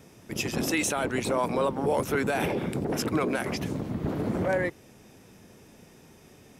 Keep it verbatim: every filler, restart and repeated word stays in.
which is a seaside resort, and we'll have a walk through there. That's coming up next. Very